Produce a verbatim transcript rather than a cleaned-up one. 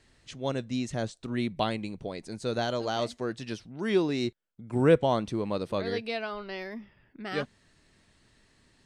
Each one of these has three binding points, and so that allows okay. for it to just really grip onto a motherfucker. Really get on there, Matt. Yep.